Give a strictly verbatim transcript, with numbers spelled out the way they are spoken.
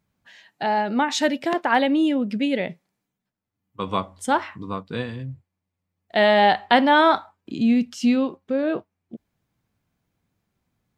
مع شركات عالمية وكبيرة. بالضبط صح؟ بالضبط. ايه انا يوتيوبر